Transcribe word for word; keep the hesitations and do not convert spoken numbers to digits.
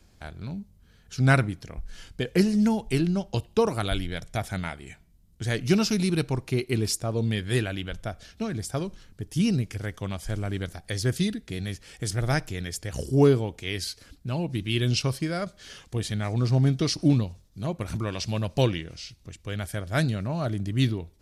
¿no? Es un árbitro. Pero él no, él no otorga la libertad a nadie. O sea, yo no soy libre porque el Estado me dé la libertad. No, el Estado me tiene que reconocer la libertad. Es decir, que en es, es verdad que en este juego que es, ¿no?, vivir en sociedad, pues en algunos momentos uno, ¿no?, por ejemplo, los monopolios, pues pueden hacer daño, ¿no?, al individuo.